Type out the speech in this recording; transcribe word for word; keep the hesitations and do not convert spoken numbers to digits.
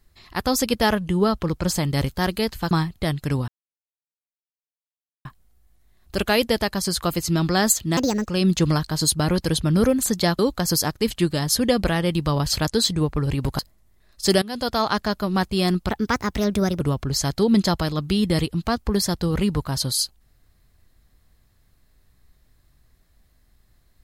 atau sekitar dua puluh persen dari target vaksin dan kedua. Terkait data kasus covid sembilan belas, Nadia mengklaim jumlah kasus baru terus menurun sejak kasus aktif juga sudah berada di bawah seratus dua puluh ribu kasus. Sedangkan total angka kematian per empat April dua ribu dua puluh satu mencapai lebih dari empat puluh satu ribu kasus.